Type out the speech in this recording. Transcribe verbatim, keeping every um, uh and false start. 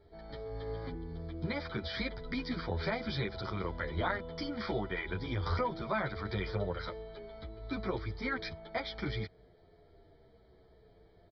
Nefkens V I P biedt u voor vijfenzeventig euro per jaar tien voordelen die een grote waarde vertegenwoordigen. U profiteert exclusief